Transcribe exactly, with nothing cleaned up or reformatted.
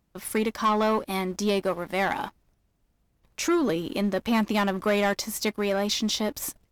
Frida Kahlo and Diego Rivera. Truly, in the pantheon of great artistic relationships,